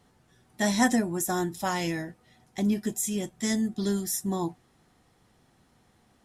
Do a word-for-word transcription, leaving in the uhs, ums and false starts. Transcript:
The heather was on fire, and you could see a thin blue smoke.